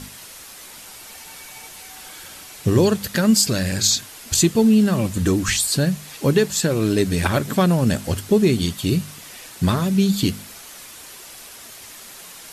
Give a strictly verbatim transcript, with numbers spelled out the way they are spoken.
Lord kancléř připomínal v doušce, odepřel-li by Harquanone odpověděti, má býti